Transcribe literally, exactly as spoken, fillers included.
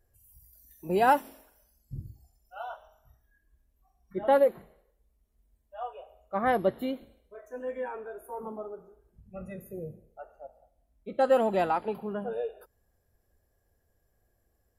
भैया कितना देख क्या हो गया? कहाँ है बच्ची? बच्चे ले गए अंदर सौ नंबर इमरजेंसी में। अच्छा अच्छा, कितना देर हो गया? लॉक नहीं खुल रहा है।